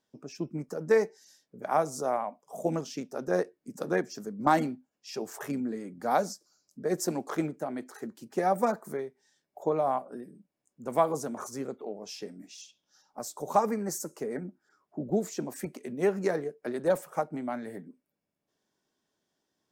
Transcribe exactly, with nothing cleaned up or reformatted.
הוא פשוט מתאדה, ואז החומר שהתאדה, התאדה, שזה מים שהופכים לגז, בעצם לוקחים איתם את חלקיקי האבק, וכל הדבר הזה מחזיר את אור השמש. אז כוכב, אם נסכם, הוא גוף שמפיק אנרגיה על ידי הפיכת מימן להליום.